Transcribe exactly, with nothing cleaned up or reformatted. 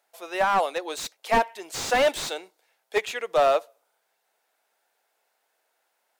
for the island. It was Captain Samson, pictured above.